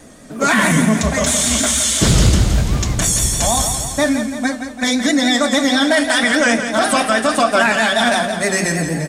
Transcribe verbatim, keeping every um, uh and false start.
อ๋อเต้นเพลงขึ้นยังไงก็เต้นอย่างนั้นเต้นตามอย่างนั้นเลยทดสอบหน่อยทดสอบหน่อยได้ได้ได้